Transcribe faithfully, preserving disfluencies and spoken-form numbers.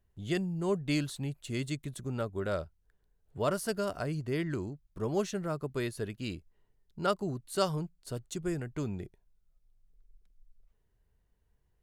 ఎన్నో డీల్స్ని చేజిక్కించుకున్నా కూడా వరసగా ఐదేళ్ళు ప్రమోషన్ రాకపోయేసరికి నాకు ఉత్సాహం చచ్చిపోయినట్టు ఉంది.